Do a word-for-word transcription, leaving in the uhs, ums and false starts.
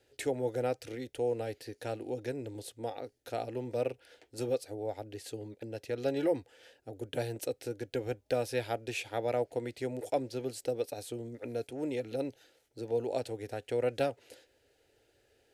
تيوم وجنات ريتو نايت كال وجن مسمع كالومبر زبصحو حديثهم عنت يلن لهم قداه هنصت قدب هداسي حدش حبراو كوميتي مقام زبل زتبصحسهم عنتون يلن زبولو اتو ጌታቸው ረዳ